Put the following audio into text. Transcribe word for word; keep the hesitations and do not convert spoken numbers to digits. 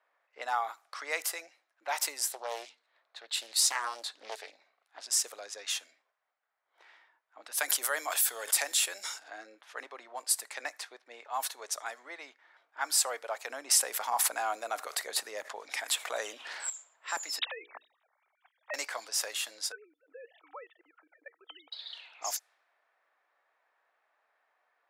in our creating. That is the way to achieve sound living as a civilization. I want to thank you very much for your attention, and for anybody who wants to connect with me afterwards, I really am sorry, but I can only stay for half an hour and then I've got to go to the airport and catch a plane. Happy to take any conversations. And there's some ways that you can connect with me after.